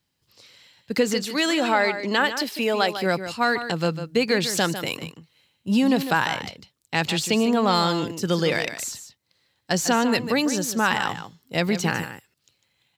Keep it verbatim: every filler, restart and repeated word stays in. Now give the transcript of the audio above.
Because it's, it's really, really hard, hard not, not to feel like, like you're a part of a bigger, bigger something, something, unified, after, after singing along to the lyrics. A song, a song that brings, brings a smile every time. time.